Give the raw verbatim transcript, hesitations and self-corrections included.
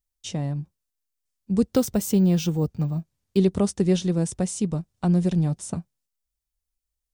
чаем. Будь то спасение животного или просто вежливое спасибо, оно вернется.